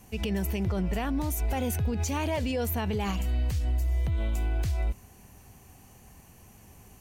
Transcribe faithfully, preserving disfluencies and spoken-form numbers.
De que nos encontramos para escuchar a Dios hablar.